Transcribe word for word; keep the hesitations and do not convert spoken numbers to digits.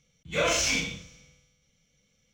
よし